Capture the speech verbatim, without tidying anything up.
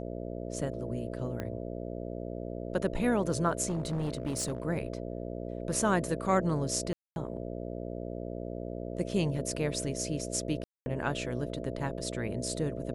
said Louis, coloring. "But the peril does not seem to me to be so great. Besides, the cardinal is still young." The king had scarcely ceased speaking when an usher lifted the tapestry and stood with a